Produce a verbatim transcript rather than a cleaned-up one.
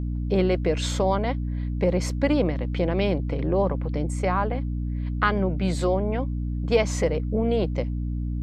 e le persone, per esprimere pienamente il loro potenziale, hanno bisogno di essere unite